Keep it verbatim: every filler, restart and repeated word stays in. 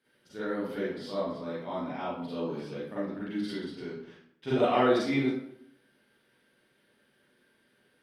Their own favorite songs, like on the albums, always like from the producers to to the artists, even